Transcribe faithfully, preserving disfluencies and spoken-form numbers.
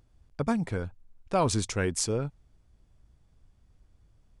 A banker, that was his trade, sir.